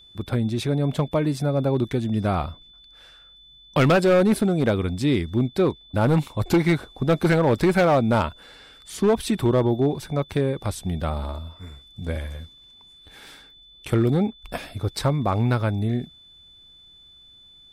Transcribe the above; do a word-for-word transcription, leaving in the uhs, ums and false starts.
부터인지 시간이 엄청 빨리 지나간다고 느껴집니다. 얼마 전이 수능이라 그런지 문득 나는 어떻게 고등학교 생활을 어떻게 살아왔나 수없이 돌아보고 생각해 봤습니다. 음. 네. 결론은 이거 참 막 나간 일